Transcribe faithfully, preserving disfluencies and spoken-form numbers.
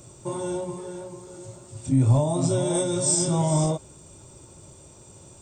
في هذا الساعة